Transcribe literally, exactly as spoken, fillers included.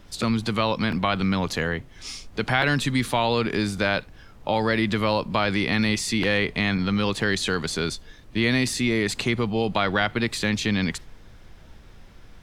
systems development by the military. The pattern to be followed is that already developed by the N A C A and the military services. The N A C A is capable by rapid extension and ex-